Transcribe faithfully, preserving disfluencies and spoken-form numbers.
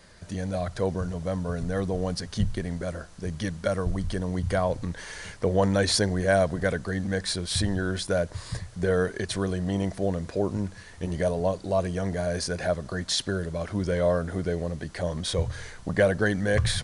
at the end of October and November, and they're the ones that keep getting better. They get better week in and week out, and the one nice thing we have, we got a great mix of seniors that they're, it's really meaningful and important, and you got a lot, lot of young guys that have a great spirit about who they are and who they want to become. So we got a great mix.